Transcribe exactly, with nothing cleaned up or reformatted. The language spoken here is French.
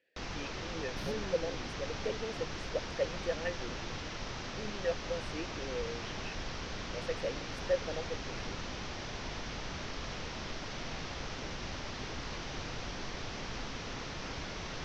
qui écrit, heu, bon comment parce qu'il y avait tellement cette histoire très littérale de une mineur coincé que, heu, je je je pensais que ça illustrait vraiment quelque chose.